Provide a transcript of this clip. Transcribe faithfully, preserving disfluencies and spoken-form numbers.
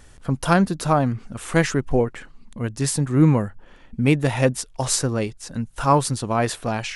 From time to time, a fresh report or a distant rumor made the heads oscillate and thousands of eyes flash.